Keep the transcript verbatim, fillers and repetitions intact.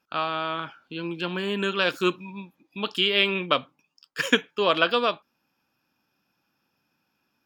เอ่อยังยังไม่นึกเลยคือเมื่อกี้เองแบบตรวจแล้วก็แบบ